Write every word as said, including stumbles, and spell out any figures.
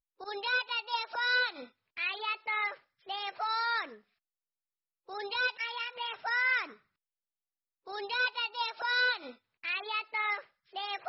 Bunda tak telepon. Ayah toh telepon. Bunda ayah telepon. Bunda tak telepon. Ayah toh telepon.